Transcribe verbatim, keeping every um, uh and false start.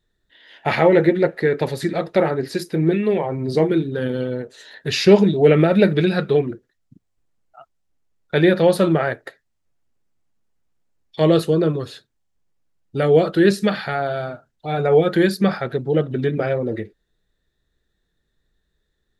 هحاول اجيب لك تفاصيل اكتر عن السيستم منه وعن نظام ال- الشغل، ولما اقابلك بالليل هديهم لك. خليه يتواصل معاك. خلاص وانا موافق. لو وقته يسمح ه... آه، لو وقته يسمح هجيبه لك بالليل معايا وانا جاي.